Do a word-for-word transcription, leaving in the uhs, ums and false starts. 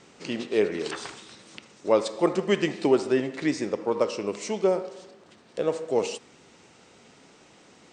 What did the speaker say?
scheme areas, whilst contributing towards the increase in the production of sugar and, of course,